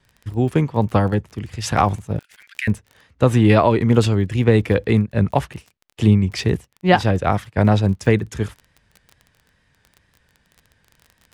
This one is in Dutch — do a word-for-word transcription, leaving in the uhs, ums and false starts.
Roelvink. Want daar werd natuurlijk gisteravond uh, bekend dat hij uh, al inmiddels alweer drie weken in een afkliniek zit. Ja. In Zuid-Afrika na zijn tweede terug.